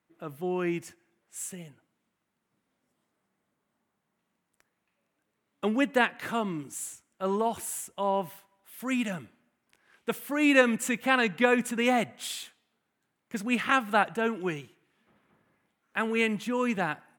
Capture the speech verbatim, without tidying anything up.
avoid sin. And with that comes a loss of freedom. The freedom to kind of go to the edge. Because we have that, don't we? And we enjoy that